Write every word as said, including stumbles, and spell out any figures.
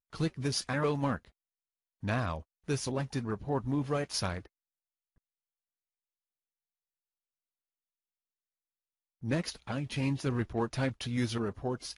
click this arrow mark. Now, the selected report move right side. Next I change the report type to User Reports,